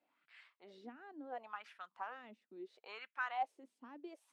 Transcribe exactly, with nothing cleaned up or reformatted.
Já no Animais Fantásticos, ele parece, sabe,